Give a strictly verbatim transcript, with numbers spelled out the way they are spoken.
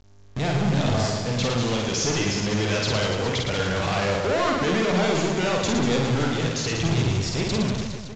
Yeah, who knows? In terms of like the cities, and maybe that's why it works better in Ohio. Or maybe Ohio's moving out too. We haven't heard yet. Stay tuned. Stay tuned.